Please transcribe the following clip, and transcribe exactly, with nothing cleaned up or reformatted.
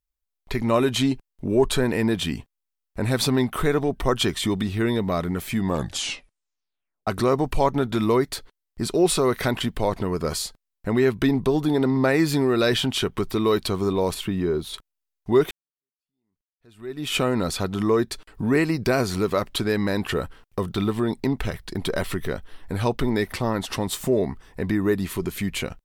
technology, water and energy, and have some incredible projects you'll be hearing about in a few months. Our global partner Deloitte is also a country partner with us, and we have been building an amazing relationship with Deloitte over the last three years. Working has really shown us how Deloitte really does live up to their mantra of delivering impact into Africa and helping their clients transform and be ready for the future.